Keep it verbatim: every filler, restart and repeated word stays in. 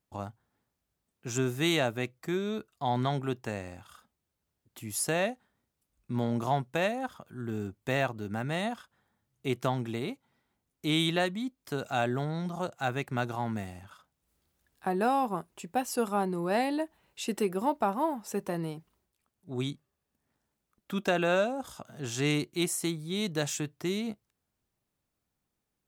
Je vais avec eux en Angleterre. Tu sais, mon grand-père, le père de ma mère, est anglais et il habite à Londres avec ma grand-mère. Alors, tu passeras Noël chez tes grands-parents cette année? Oui. Tout à l'heure, j'ai essayé d'acheter